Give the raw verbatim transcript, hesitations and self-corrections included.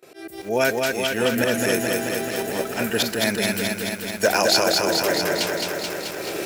What, what is your method for understanding the outside?